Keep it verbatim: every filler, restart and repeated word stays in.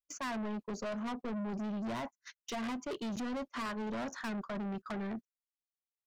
سرمایه‌گذارها با مدیریت جهت ایجاد تغییرات همکاری می‌کنند.